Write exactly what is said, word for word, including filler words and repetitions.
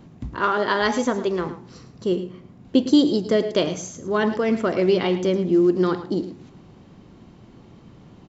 I'll, I'll ask you something now. Okay, picky eater test. One point for every item you would not eat.